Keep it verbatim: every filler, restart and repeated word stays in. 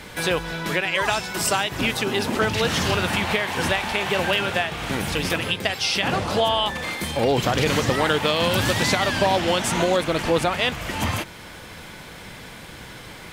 So we're going to air dodge to the side. Mewtwo is privileged, one of the few characters that can get away with that. So he's going to eat that Shadow Claw. Oh, try to hit him with the one of those, but the Shadow Claw once more is going to close out. And